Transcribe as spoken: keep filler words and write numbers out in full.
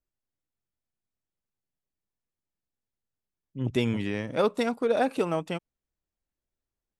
Entendi. Eu tenho curiosidade. É aquilo, né? Eu tenho